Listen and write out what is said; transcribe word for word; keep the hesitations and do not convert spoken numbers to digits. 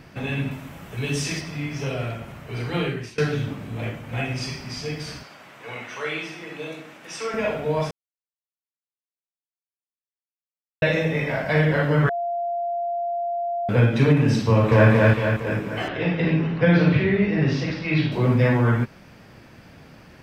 And then the mid sixties uh, was a really resurgence, like nineteen sixty-six. It went crazy, and then it sort of got lost. I, I, I remember uh, doing this book. I, I, I, I, and, and there was a period in the sixties when there were